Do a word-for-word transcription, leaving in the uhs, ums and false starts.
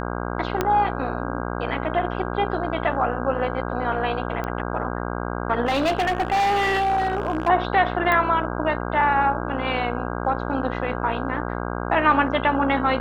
আসলে উম, কেনাকাটার ক্ষেত্রে তুমি যেটা বল বললে যে তুমি অনলাইনে কেনাকাটা করো, অনলাইনে কেনাকাটার অভ্যাসটা আসলে আমার খুব একটা মানে পছন্দসই হয় না। কারণ আমার যেটা মনে হয়